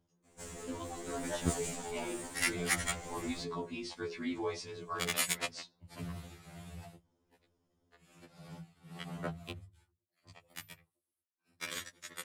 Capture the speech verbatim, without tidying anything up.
The vocal progression is A, trio, or musical piece for three voices or instruments.